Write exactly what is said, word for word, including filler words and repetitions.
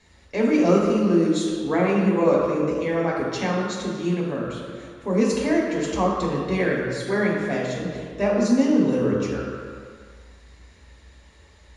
Every oath he loosed, riding heroically in the air like a challenge to the universe, for his characters talked in a daring, swearing fashion that was new in literature.